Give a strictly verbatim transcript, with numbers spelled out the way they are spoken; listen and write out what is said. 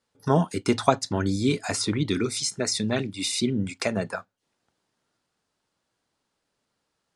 Ce regroupement est étroitement lié à celui de l'Office national du film du Canada.